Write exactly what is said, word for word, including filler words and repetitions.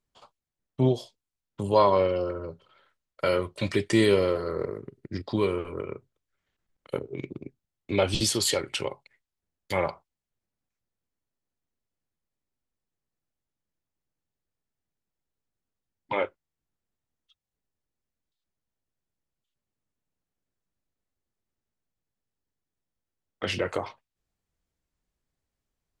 pour pouvoir euh, euh, compléter euh, du coup euh, euh, ma vie sociale, tu vois. Voilà. Ouais. Ouais, je suis d'accord.